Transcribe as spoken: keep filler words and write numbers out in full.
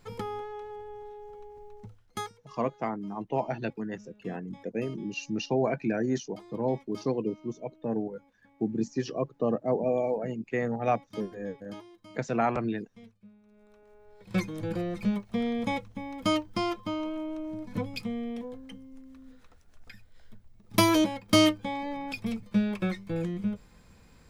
خرجت عن عن طوع اهلك وناسك، يعني انت فاهم، مش مش هو اكل عيش واحتراف وشغل وفلوس اكتر و... وبرستيج اكتر او او او ايا كان، وهلعب في كاس العالم لل...